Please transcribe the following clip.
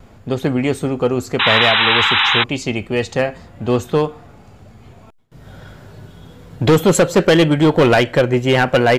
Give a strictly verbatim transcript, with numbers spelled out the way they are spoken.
दोस्तों वीडियो शुरू करूँ उसके पहले आप लोगों से एक छोटी सी रिक्वेस्ट है दोस्तों दोस्तों सबसे पहले वीडियो को लाइक कर दीजिए। यहाँ पर लाइक